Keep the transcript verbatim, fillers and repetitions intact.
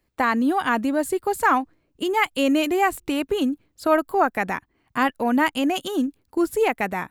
ᱛᱷᱟᱹᱱᱤᱭᱚ ᱟᱹᱫᱤᱵᱟᱹᱥᱤ ᱠᱚ ᱥᱟᱶ ᱤᱧᱟᱹᱜ ᱮᱱᱮᱡ ᱨᱮᱭᱟᱜ ᱥᱴᱮᱯ ᱤᱧ ᱥᱚᱲᱠᱚ ᱟᱠᱟᱫᱟ ᱟᱨ ᱚᱱᱟ ᱮᱱᱮᱡ ᱤᱧ ᱠᱩᱥᱤ ᱟᱠᱟᱫᱟ ᱾